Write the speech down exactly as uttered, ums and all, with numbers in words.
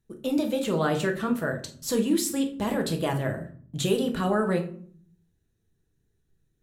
individualize your comfort so you sleep better together. J D Power rate